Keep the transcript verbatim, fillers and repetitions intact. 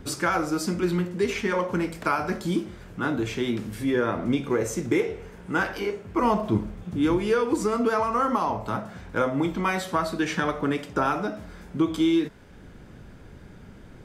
Nos casos eu simplesmente deixei ela conectada aqui, né? Deixei via micro U S B, né? E pronto, e eu ia usando ela normal, tá? Era muito mais fácil deixar ela conectada do que